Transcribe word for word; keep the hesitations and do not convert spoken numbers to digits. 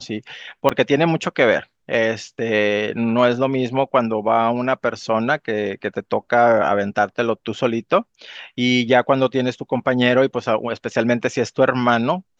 sí, porque tiene mucho que ver. Este, no es lo mismo cuando va una persona que, que te toca aventártelo tú solito y ya cuando tienes tu compañero y pues a- especialmente si es tu hermano.